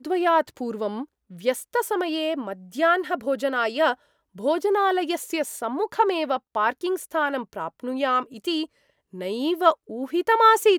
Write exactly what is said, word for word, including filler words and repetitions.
दिनद्वयात् पूर्वं व्यस्तसमये मध्याह्नभोजनाय भोजनालयस्य सम्मुखमेव पार्किङ्ग् स्थानं प्राप्नुयाम् इति नैव ऊहितमासीत्।